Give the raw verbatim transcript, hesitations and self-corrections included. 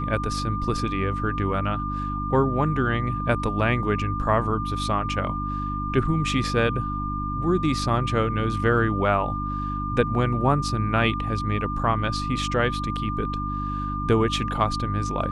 at the simplicity of her duenna, or wondering at the language and proverbs of Sancho, to whom she said, "Worthy Sancho knows very well that when once a knight has made a promise, he strives to keep it, though it should cost him his life."